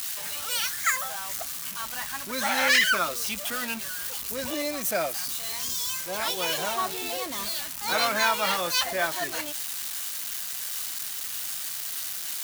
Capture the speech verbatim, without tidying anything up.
Where's Nanny's house? Keep turning. Where's Nanny's house? That way, huh? I don't have a house, Kathy.